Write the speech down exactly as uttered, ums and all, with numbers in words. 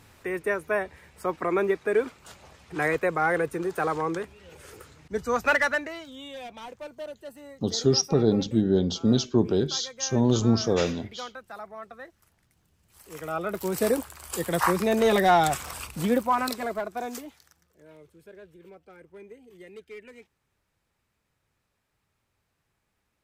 Taste చేస్తే super ఉందని చెప్తారు. నాకైతే బాగా నచ్చింది, చాలా బాగుంది. మీరు చూస్తున్నారు కదండి ఈ మామిడిపళ్ళు పేరు వచ్చేసి చాలా బాగుంటది. ఇక్కడ ఆల్రెడీ కోసారు. ఇక్కడ కోసినన్ని ఇలాగా జీడి పోనానికి ఇలా పెడతారండి. చూసారు కదా జీడి మొత్తం ఆరిపోయింది. ఇవన్నీ కేడ్లోకి